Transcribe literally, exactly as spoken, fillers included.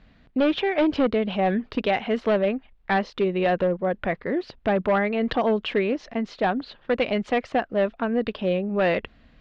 Nature intended him to get his living, as do the other woodpeckers, by boring into old trees and stumps for the insects that live on the decaying wood.